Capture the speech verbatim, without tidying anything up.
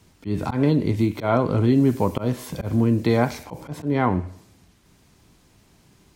Bydd angen iddi gael yr un wybodaeth er mwyn deall popeth yn iawn.